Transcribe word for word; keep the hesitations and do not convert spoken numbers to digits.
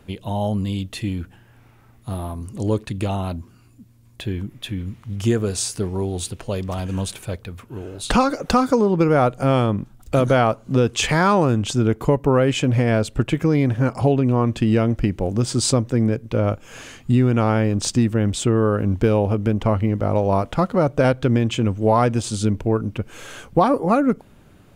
We all need to um, look to God to to give us the rules to play by, the most effective rules. Talk talk a little bit about um, about the challenge that a corporation has, particularly in holding on to young people. This is something that uh, you and I and Steve Ramseur and Bill have been talking about a lot. Talk about that dimension of why this is important. To, why why do